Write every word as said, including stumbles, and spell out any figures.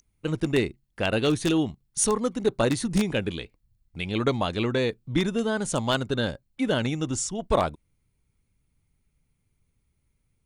ത്തിന്റെ കരകൗശലവും സ്വർണത്തിന്റെ പരിശുദ്ധിയും കണ്ടില്ലേ? നിങ്ങളുടെ മകളുടെ ബിരുദദാന സമ്മാനത്തിന് ഇത് അണിയുന്നത് സൂപ്പറാകും.